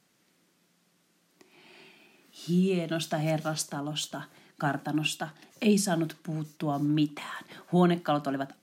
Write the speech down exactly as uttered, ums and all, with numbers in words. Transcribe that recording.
Hienosta herrastalosta, kartanosta, ei saanut puuttua mitään. Huonekalut olivat